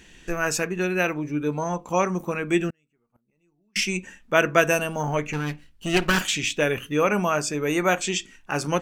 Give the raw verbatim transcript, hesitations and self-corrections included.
مذهبی داره در وجود ما کار میکنه بدون اینکه بخوام، یعنی هوشی بر بدن ما حاکمه که یه بخشش در اختیار ما هست و یه بخشش از ما